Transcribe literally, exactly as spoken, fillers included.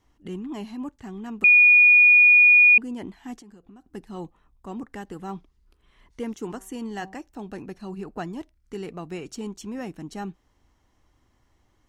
Đến ngày hai mươi mốt tháng năm, ghi nhận hai trường hợp mắc bạch hầu, có một ca tử vong. Tiêm chủng vaccine là cách phòng bệnh bạch hầu hiệu quả nhất, tỷ lệ bảo vệ trên chín mươi bảy phần trăm.